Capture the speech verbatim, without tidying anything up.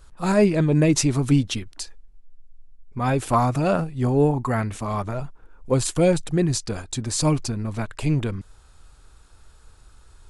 I am a native of Egypt. My father, your grandfather, was first minister to the Sultan of that kingdom.